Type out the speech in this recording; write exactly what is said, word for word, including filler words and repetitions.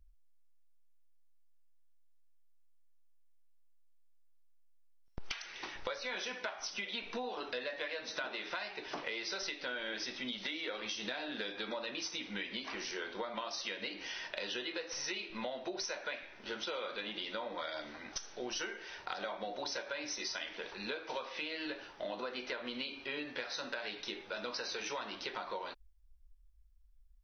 Voici un jeu particulier pour la période du temps des fêtes, et ça c'est un, c'est une idée originale de mon ami Steve Meunier que je dois mentionner. Je l'ai baptisé Mon Beau Sapin. J'aime ça donner des noms euh, au jeu. Alors Mon Beau Sapin, c'est simple. Le profil, on doit déterminer une personne par équipe. Donc ça se joue en équipe encore une